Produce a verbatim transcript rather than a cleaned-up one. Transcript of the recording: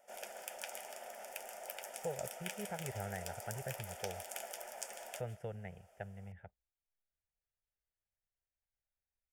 โอ้พี่พี่พักอยู่แถวไหนล่ะครับตอนที่ไปสิงคโปร์โซนโซนไหนจำได้ไหมครับ